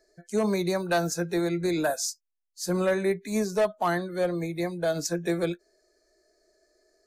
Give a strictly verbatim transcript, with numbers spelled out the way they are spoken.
Q medium density will be less. Similarly, T is the point where medium density will